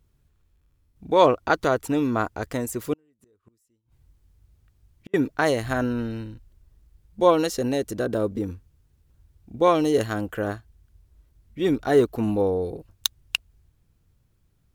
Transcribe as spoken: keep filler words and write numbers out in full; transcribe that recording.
Ball atɔ atena mu ma akansifo no redzi ahurusi. Wim ayɛ hann. Ball no hyɛ net dadaw bi mu. Ball no yɛ hankra. Wim ayɛ kumbɔɔ.